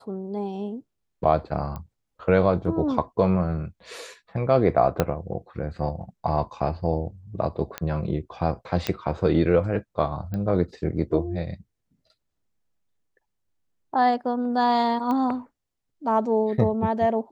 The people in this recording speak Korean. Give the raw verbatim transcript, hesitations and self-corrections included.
좋네. 맞아. 그래가지고 응, 가끔은 생각이 나더라고. 그래서, 아, 가서, 나도 그냥 일, 가, 다시 가서 일을 할까 생각이 들기도 응. 해. 아이, 근데, 아, 나도 너 말대로